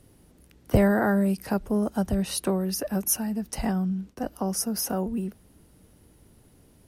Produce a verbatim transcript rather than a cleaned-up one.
There are a couple other stores outside of town that also sell wheat.